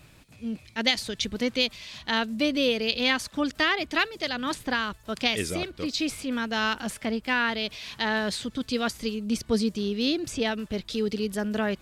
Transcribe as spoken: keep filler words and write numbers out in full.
adesso ci potete uh, vedere e ascoltare tramite la nostra app, che è esatto. semplicissima da scaricare uh, su tutti i vostri dispositivi, sia per chi utilizza Android